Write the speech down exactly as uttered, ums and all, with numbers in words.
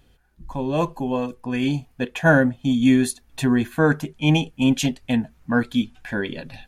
Colloquially, the term he used to refer to any ancient and murky period.